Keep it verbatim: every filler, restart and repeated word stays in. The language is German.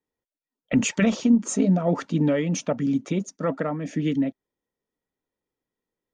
Entsprechend sehen auch die neuen Stabilitätsprogramme für die nächsten